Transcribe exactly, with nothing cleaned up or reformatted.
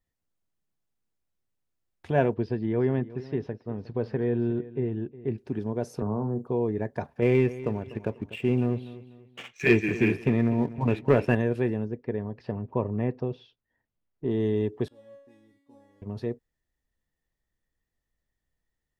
Claro, pues allí obviamente sí, exactamente se puede hacer el, el, el turismo gastronómico, ir a cafés, tomarse capuchinos. Sí, Eh, sí, pues ellos sí. tienen u- unos croissants rellenos de crema que se llaman cornetos. Eh, pues no sé,